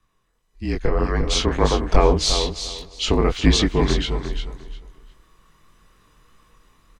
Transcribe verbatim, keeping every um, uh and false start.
i acabaments ornamentals sobre fris i polisos.